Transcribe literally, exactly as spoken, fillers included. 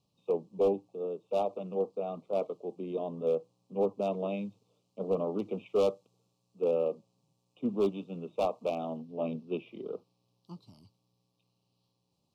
So both uh, south and northbound traffic will be on the northbound lanes, and we're going to reconstruct the two bridges in the southbound lanes this year. Okay.